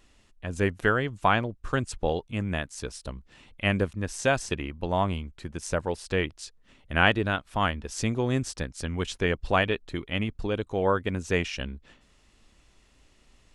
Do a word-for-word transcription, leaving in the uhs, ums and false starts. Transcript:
as a very vital principle in that system, and of necessity belonging to the several states, and I did not find a single instance in which they applied it to any political organization